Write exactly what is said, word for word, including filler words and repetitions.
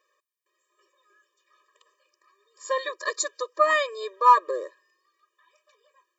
салют а че тупая ней бабы